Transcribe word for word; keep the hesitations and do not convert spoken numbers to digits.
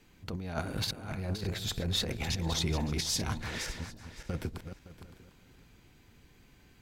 sarjan tekstyskäytössä, eikä semmoisia ole missään.